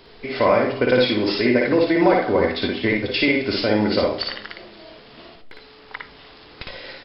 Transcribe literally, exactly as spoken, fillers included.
fried, but as you will see, they can also be microwaved to achieve the same result.